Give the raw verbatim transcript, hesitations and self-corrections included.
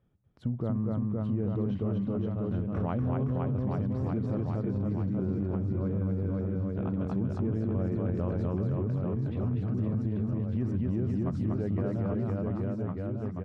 Zugang, Zugang hier in Deutschland, Deutschland, Prime, Prime, Prime, Animationsserie bei Dauer, hier sind wir, sehr gerne, gerne, gerne, gerne.